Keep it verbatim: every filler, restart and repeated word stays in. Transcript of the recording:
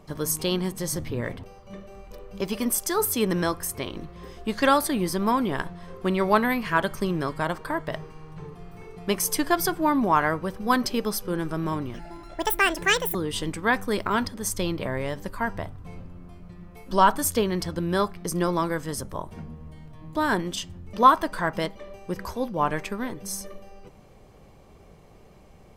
until the stain has disappeared. If you can still see the milk stain, you could also use ammonia when you're wondering how to clean milk out of carpet. Mix two cups of warm water with one tablespoon of ammonia. With a sponge, apply the solution directly onto the stained area of the carpet. Blot the stain until the milk is no longer visible. Plunge, blot the carpet with cold water to rinse.